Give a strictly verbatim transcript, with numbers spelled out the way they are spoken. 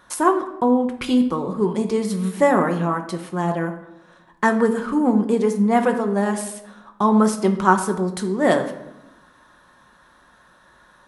Some old people whom it is very hard to flatter, and with whom it is nevertheless almost impossible to live.